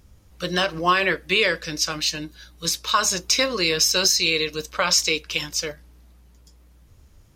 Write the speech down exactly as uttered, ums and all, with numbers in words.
but not wine or beer consumption was positively associated with prostate cancer.